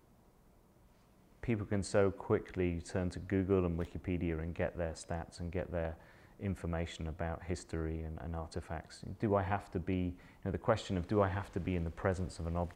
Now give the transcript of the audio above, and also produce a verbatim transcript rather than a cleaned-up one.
People can so quickly turn to Google and Wikipedia and get their stats and get their information about history and, and artifacts. Do I have to be, you know, the question of do I have to be in the presence of an object